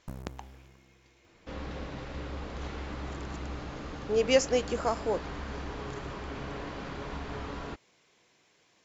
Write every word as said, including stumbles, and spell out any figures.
небесный тихоход.